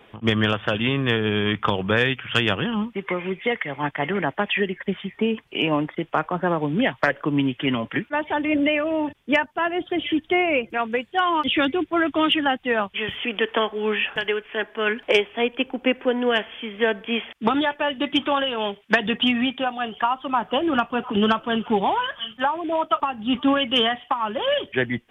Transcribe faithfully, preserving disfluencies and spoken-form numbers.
Mais, mais la Saline, euh, Corbeil, tout ça, il n'y a rien. Hein. C'est pour vous dire qu'en cadeau, on n'a pas toujours d'électricité et on ne sait pas quand ça va revenir. Il n'y a pas de communiqué non plus. La Saline Léo, il n'y a pas d'électricité. C'est embêtant, surtout pour le congélateur. Je suis de Temps-Rouge, à des Hauts-de-Saint-Paul, et ça a été coupé pour nous à six heures dix. Moi, je m'appelle depuis Ton Léon. Ben, depuis huit heures moins quart ce matin, nous n'avons pas de courant. Hein. Là, on n'entend pas du tout E D S parler. J'habite